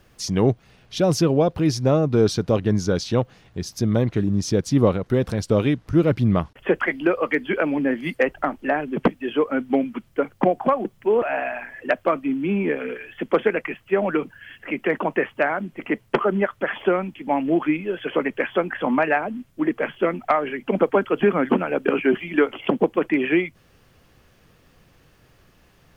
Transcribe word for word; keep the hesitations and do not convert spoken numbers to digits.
Tino. Charles Sirois, président de cette organisation, estime même que l'initiative aurait pu être instaurée plus rapidement. Cette règle-là aurait dû, à mon avis, être en place depuis déjà un bon bout de temps. Qu'on croit ou pas à la pandémie, euh, c'est pas ça la question, là. Ce qui est incontestable, c'est que les premières personnes qui vont mourir, ce sont les personnes qui sont malades ou les personnes âgées. On ne peut pas introduire un loup dans la bergerie, là, qui ne sont pas protégés.